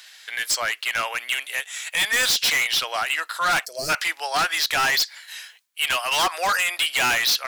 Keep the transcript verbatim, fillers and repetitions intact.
And it's like, you know, and you and it has changed a lot. You're correct. A lot of people, a lot of these guys, you know, a lot more indie guys